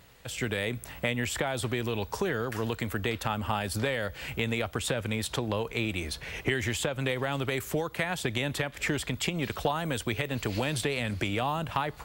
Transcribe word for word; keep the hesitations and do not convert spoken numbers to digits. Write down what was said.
Yesterday, and your skies will be a little clearer. We're looking for daytime highs there in the upper seventies to low eighties. Here's your seven-day round the bay forecast. Again, temperatures continue to climb as we head into Wednesday and beyond. High